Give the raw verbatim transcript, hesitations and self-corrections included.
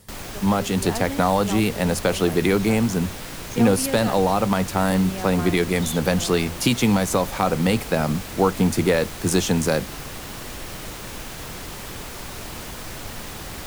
much into technology and especially video games, and you know, spent a lot of my time playing video games and eventually teaching myself how to make them, working to get positions at